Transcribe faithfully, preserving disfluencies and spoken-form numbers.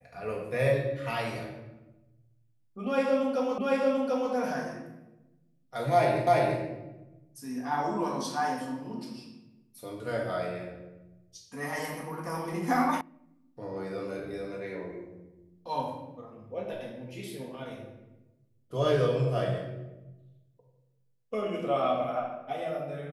al Hotel Hyatt. ¿Tú no has ido nunca, no has ido nunca a un Hotel Hyatt? Al Hyatt, Hyatt. Sí, a uno, a los Hyatt, son muchos. Son tres Hyatt. ¿Tres Hyatt en República Dominicana? Oh, ¿y dónde, y dónde yo vivo? Oh, pero no importa, hay muchísimos Hyatt. ¿Tú has ido a un Hyatt? Pero yo trabajaba para Hyatt, Andrés.